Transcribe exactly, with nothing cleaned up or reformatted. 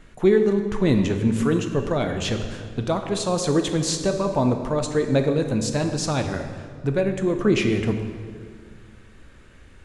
Queer little twinge of infringed proprietorship. The doctor saw Sir Richmond step up on the prostrate megalith and stand beside her, the better to appreciate her